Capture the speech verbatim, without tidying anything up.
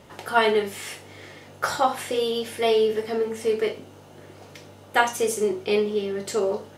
kind of coffee flavour coming through, but that isn't in here at all.